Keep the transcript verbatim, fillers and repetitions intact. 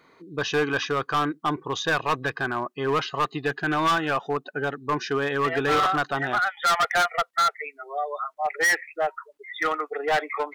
بەشێک لە شێوەکان ئەم پرۆسەیە ڕەت دەکەنەوە ئێوەش ڕەتی دەکەنەوە یاخۆت ئەگەر بەم شێوەیە ئێوە گلەی ڕەت ناتان هەیە ئەنجامەکان ڕەت ناکەینەوە و ئەمە ڕێز لە کۆمیسیۆن و بڕیاری کۆمیسیۆن